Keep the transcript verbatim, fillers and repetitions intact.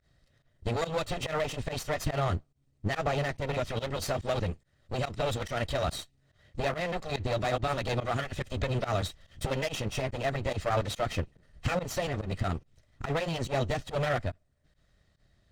The World War Two generation faced threats head-on. Now by inactivity or through liberal self-loathing, we help those who are trying to kill us. The Iran nuclear deal by Obama gave over one hundred fifty billion dollars to a nation chanting every day for our destruction. How insane have we become? Iranians yell death to America.